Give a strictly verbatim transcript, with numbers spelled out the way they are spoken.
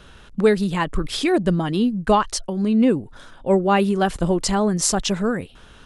Where he had procured the money, Gott only knew, or why he left the hotel in such a hurry.